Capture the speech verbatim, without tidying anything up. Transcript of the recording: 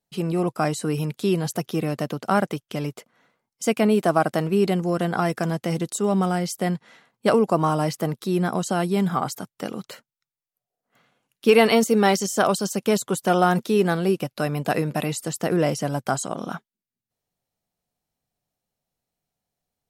julkaisuihin Kiinasta kirjoitetut artikkelit sekä niitä varten viiden vuoden aikana tehdyt suomalaisten ja ulkomaalaisten Kiina-osaajien haastattelut. Kirjan ensimmäisessä osassa keskustellaan Kiinan liiketoimintaympäristöstä yleisellä tasolla.